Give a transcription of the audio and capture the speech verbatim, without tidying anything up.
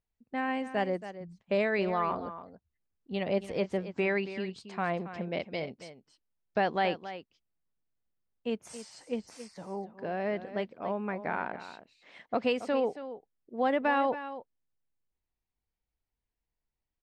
that it's very long. You know, it's it's a very huge time commitment. But like it's it's so good. Like, oh my gosh. Okay, so what about